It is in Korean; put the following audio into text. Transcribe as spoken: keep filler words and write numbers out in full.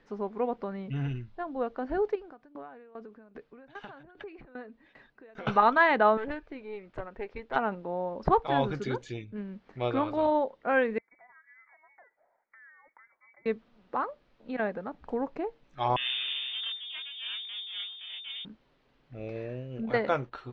있어서 물어봤더니 음. 그냥 뭐 약간 새우튀김 같은 거야 이래가지고 그냥 우리가 생각하는 새우튀김은 그 약간 만화에 나오는 새우튀김 있잖아, 되게 길다란 거 어, 소합집에서 그치, 주는 그치. 음 맞아, 그런 맞아. 거를 이제 이게 빵이라 해야 되나 그렇게 아, 오, 근데 약간 그,